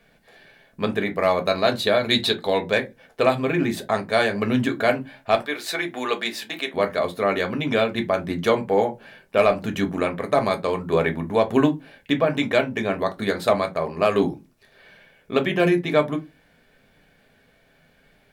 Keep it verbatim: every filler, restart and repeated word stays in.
Menteri Perawatan Lansia Richard Colbeck telah merilis angka yang menunjukkan hampir seribu lebih sedikit warga Australia meninggal di panti jompo dalam tujuh bulan pertama tahun dua ribu dua puluh dibandingkan dengan waktu yang sama tahun lalu. Lebih dari tiga puluh